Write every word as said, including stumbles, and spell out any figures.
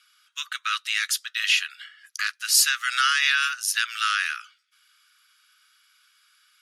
Book about the expedition at the Severnaya Zemlya.